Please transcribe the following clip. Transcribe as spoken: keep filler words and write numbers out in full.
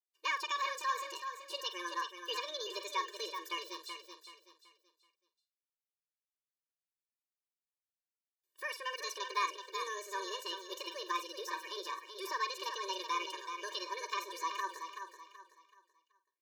Now check out my own songs and tips. Shouldn't take very long at all. Here's everything you need to get this job completed from start to finish. First, remember to disconnect the battery. Even though this is only an intake, we typically advise you to do so for any job. Do so by disconnecting the negative battery terminal, located under the passenger side column.